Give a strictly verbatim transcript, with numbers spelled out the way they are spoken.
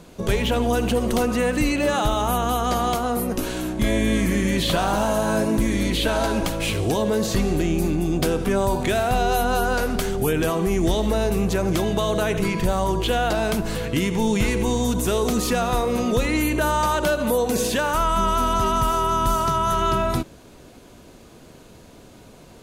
悲伤换成团结力量，玉山玉山是我们心灵的标杆，为了你我们将拥抱代替挑战，一步一步走向伟大的梦想。